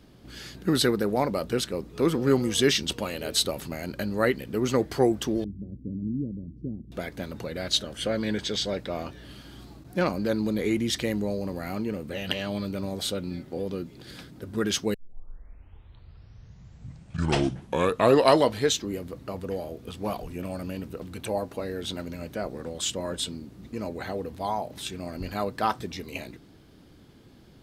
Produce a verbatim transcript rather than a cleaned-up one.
People say what they want about disco. Those are real musicians playing that stuff, man, and writing it. There was no Pro Tools back then. I mean, you had that back then to play that stuff. So, I mean, it's just like, uh, you know, and then when the eighties came rolling around, you know, Van Halen, and then all of a sudden, all the, the British way. You know, I, I, I love history of, of it all as well, you know what I mean, of, of guitar players and everything like that, where it all starts and, you know, how it evolves, you know what I mean, how it got to Jimi Hendrix.